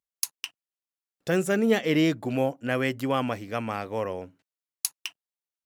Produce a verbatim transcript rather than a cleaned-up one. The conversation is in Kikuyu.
Tanzania ĩrĩ ngumo na wenji wa mahiga ma goro.